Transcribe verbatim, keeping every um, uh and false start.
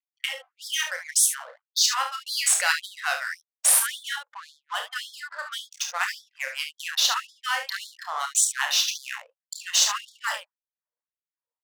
And remember yourself, Shopify's got you covered. Sign up for a one-year per month trial period at shopify dot com slash trio. Shopify